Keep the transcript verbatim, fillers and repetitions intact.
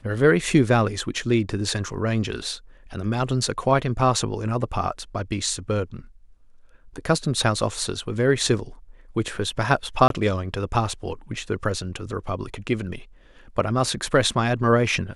There are very few valleys which lead to the Central Ranges, and the mountains are quite impassable in other parts by beasts of burden. The Customs House officers were very civil, which was perhaps partly owing to the passport which the President of the Republic had given me, but I must express my admiration